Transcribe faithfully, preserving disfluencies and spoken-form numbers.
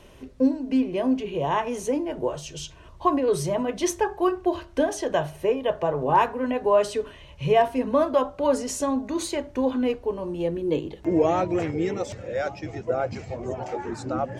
Um bilhão de reais em negócios. Romeu Zema destacou a importância da feira para o agronegócio, reafirmando a posição do setor na economia mineira. O agro em Minas é a atividade econômica do Estado